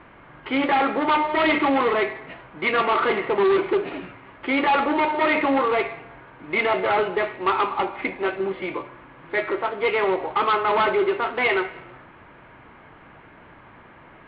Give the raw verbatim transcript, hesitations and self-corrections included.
kii daal bu ma moytuwul rek dina ma xëy sama wërsëg kii daal bu ma moytuwul rek dina daal def ma am ak fitna ak musiba fekk sax jegewoo ko amaan na waajooju sax dee na